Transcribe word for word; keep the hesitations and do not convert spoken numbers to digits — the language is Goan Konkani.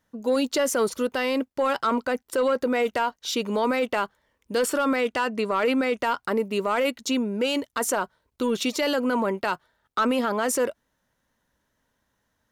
गोंयच्या संस्कृतायेन पळ आमकां चवथ मेळटा, शिगमो मेळटा, दसरो मेळटा, दिवाळी मेळटा आनी दिवाळेक जी मेन आसा तुळशीचें लग्न म्हणटा आमी हांगासर